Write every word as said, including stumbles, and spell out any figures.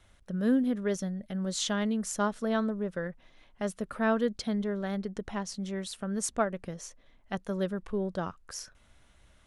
The moon had risen and was shining softly on the river as the crowded tender landed the passengers from the Spartacus at the Liverpool docks.